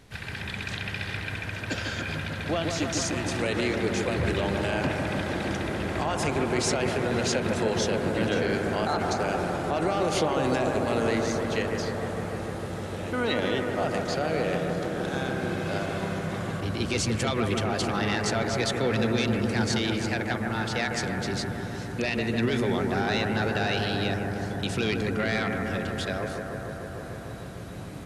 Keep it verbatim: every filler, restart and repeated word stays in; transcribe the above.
Once it's, it's ready, which won't be long now, I think it'll be safer than the seven forty-seven. You do? I think so. I'd rather fly in that than one of these jets. Really? I think so, yeah. He gets in trouble if he tries flying outside because he gets caught in the wind and you can't see. He's had a couple of nasty accidents. He's landed in the river one day and another day he, uh, he flew into the ground and hurt himself.